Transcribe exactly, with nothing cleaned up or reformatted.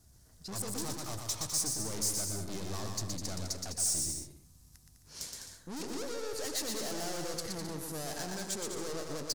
Just what type of toxic waste that will be allowed to be dumped at sea? We, we don't actually allow that kind of, uh, I'm not sure what, what